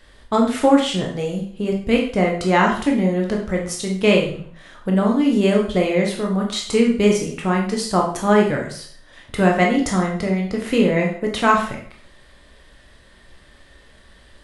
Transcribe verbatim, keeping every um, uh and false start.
Unfortunately, he had picked out the afternoon of the Princeton game, when all the Yale players were much too busy trying to stop Tigers to have any time to interfere with traffic.